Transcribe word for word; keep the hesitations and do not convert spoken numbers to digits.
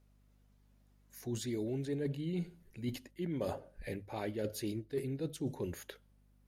Fusionsenergie liegt immer ein paar Jahrzehnte in der Zukunft.